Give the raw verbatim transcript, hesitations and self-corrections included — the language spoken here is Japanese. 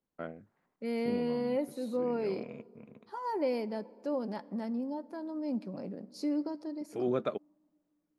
はい。そうなんえー、すですよ。ごい。ハーレーだとな、何型の免許がいる？中型ですか？大型、